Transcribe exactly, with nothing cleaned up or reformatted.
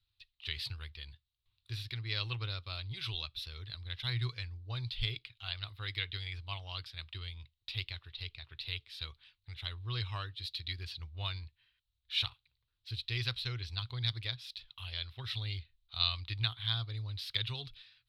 Jason Rigdon. This is going to be a little bit of an unusual episode. I'm going to try to do it in one take. I'm not very good at doing these monologues, and I'm doing take after take after take, so I'm going to try really hard just to do this in one shot. So today's episode is not going to have a guest. I unfortunately um, did not have anyone scheduled